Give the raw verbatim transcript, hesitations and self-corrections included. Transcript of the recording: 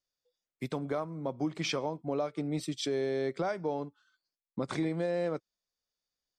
פתאום גם מבול כישרון כמו לארקין, מיסיץ', קלייבורן, מתחילים